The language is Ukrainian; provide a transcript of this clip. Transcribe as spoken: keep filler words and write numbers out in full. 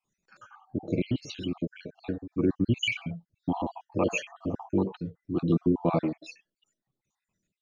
Українці ж, як я говорив вище, мало оплачуваної роботи видобувають.